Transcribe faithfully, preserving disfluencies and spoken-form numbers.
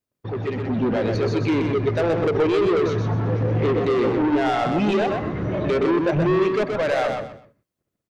Cuestiones culturales, así que lo que estamos proponiendo es este, una guía de rutas lúdicas para